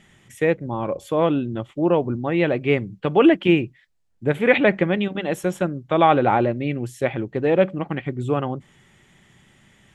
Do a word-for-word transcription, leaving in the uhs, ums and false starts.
سات مع رقصها النافورة وبالمية، لا جامد. طب بقول لك ايه، ده في رحلة كمان يومين اساسا طالعة للعلمين والساحل وكده، ايه رأيك نروح نحجزوها انا وانت؟